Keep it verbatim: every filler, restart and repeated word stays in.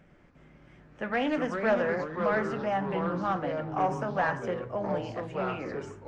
The reign of his brother, Marzaban bin Muhammad, also lasted only a few years.